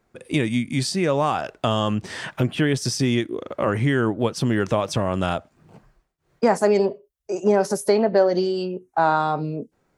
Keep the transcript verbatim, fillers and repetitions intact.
you know, you, you see a lot. Um, I'm curious to see or hear what some of your thoughts are on that. Yes. I mean, you know, sustainability, um,